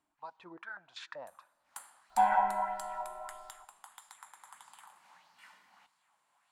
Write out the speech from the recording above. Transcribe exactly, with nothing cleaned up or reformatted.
But to return to Stent.